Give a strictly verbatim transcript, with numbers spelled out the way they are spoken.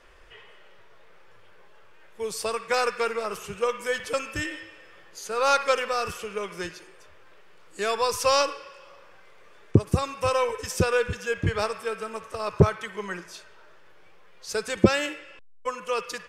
को सरकार करिवार सुजोग देइछंती सेवा करिवार सुजोग देइछंती। ये अवसर प्रथम थर ओडिशा रे बीजेपी भारतीय जनता पार्टी को मिली से